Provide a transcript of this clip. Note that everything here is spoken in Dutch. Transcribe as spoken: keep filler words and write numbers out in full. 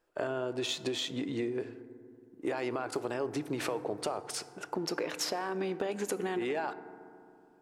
Uh, dus dus je, je, ja, je maakt op een heel diep niveau contact. Het komt ook echt samen, je brengt het ook naar een... Ja.